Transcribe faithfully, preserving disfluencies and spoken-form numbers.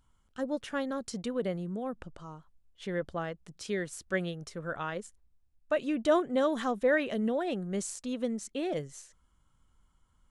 "I will try not to do it any more, Papa," she replied, the tears springing to her eyes. "But you don't know how very annoying Miss Stevens is."